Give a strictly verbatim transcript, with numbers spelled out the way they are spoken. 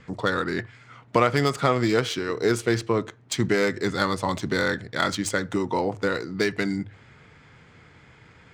clarity. But I think that's kind of the issue. Is Facebook too big? Is Amazon too big? As you said, Google. They're, they've been